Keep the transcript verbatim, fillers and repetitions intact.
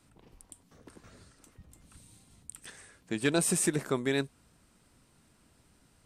Yo no sé si les conviene